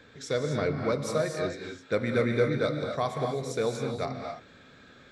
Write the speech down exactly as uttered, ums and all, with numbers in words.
Seven. My website is w w w dot the profitable salesman dot com.